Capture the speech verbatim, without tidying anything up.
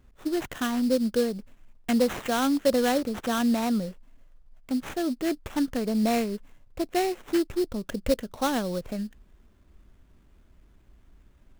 He was kind and good, and as strong for the right as John Manly, and so good-tempered and merry that very few people could pick a quarrel with him.